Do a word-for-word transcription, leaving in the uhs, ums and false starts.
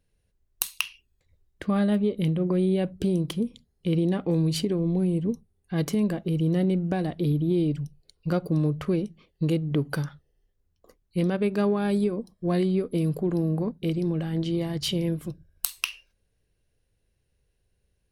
Twalabye endogoyi ya pinki erina omukira omweru ate nga erina n'ebbala eryeru nga ku mutwe ng'edduka. Emabega waayo waliyo enkulungo eri mu langi ya kyenvu.